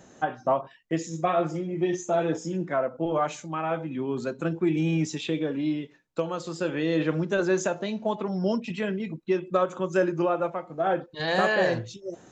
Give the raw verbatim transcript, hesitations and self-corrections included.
e tal. Esses barzinhos universitários assim, cara, pô, eu acho maravilhoso. É tranquilinho, você chega ali, toma a sua cerveja. Muitas vezes você até encontra um monte de amigo, porque afinal de contas é ali do lado da faculdade, é. Tá pertinho.